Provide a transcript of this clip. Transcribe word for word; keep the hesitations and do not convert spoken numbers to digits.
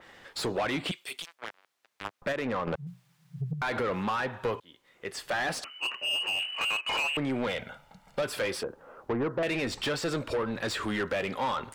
So why do you keep picking betting on them? I go to MyBookie. It's fast when you win. Let's face it, well, your betting is just as important as who you're betting on.